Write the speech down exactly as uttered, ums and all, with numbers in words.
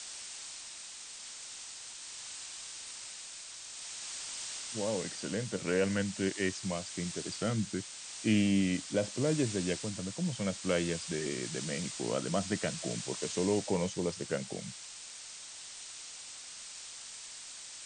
Wow, excelente, realmente es más que interesante. Y las playas de allá, cuéntame, ¿cómo son las playas de, de México, además de Cancún? Porque solo conozco las de Cancún.